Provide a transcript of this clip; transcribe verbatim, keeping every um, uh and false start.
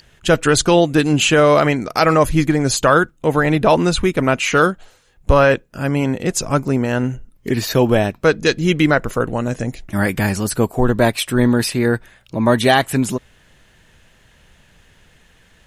Jeff Driscoll didn't show. I mean, I don't know if he's getting the start over Andy Dalton this week. I'm not sure. But, I mean, it's ugly, man. It is so bad. But th- he'd be my preferred one, I think. All right, guys, let's go quarterback streamers here. Lamar Jackson's...